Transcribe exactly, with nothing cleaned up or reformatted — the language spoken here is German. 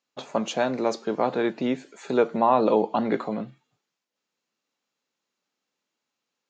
von Chandlers Privatdetektiv Philip Marlowe angekommen.